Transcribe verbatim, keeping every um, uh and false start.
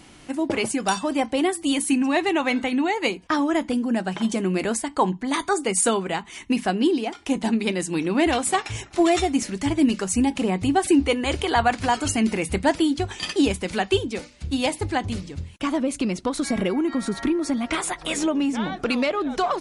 Nuevo precio bajo de apenas diecinueve noventa y nueve. Ahora tengo una vajilla numerosa con platos de sobra. Mi familia, que también es muy numerosa, puede disfrutar de mi cocina creativa sin tener que lavar platos entre este platillo y este platillo y este platillo. Cada vez que mi esposo se reúne con sus primos en la casa es lo mismo. Primero dos